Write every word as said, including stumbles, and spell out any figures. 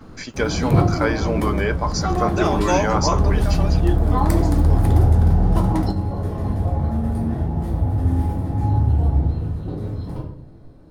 Qualification de trahison donnée par certains théologiens à sa politique.